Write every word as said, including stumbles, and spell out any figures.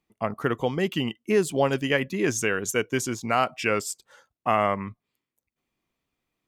on critical making is one of the ideas there, is that this is not just um,